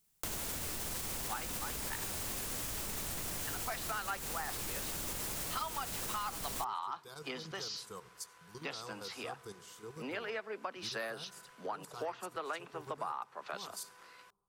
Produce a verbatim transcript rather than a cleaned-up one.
Like, like that. And the question I'd like to ask is, how much part of the bar is this distance here? Nearly everybody says one quarter the length of the bar, Professor.